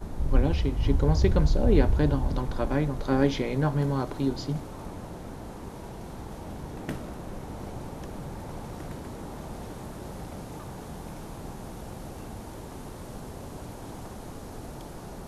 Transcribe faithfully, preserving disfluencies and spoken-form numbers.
Voilà, j'ai j'ai commencé comme ça et après dans, dans le travail, dans le travail j'ai énormément appris aussi.